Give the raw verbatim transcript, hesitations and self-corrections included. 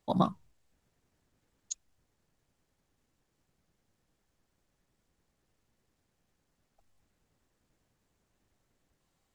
吗？